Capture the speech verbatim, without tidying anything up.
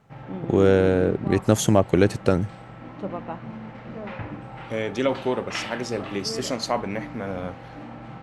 وبيتنافسوا مع الكليات التانية. とばば。آه، دي لو كورة، بس حاجة زي البلاي ستيشن صعب ان احنا